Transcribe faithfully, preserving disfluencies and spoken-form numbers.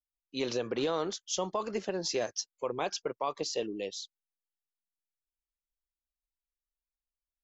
I els embrions són poc diferenciats, formats per poques cèl·lules.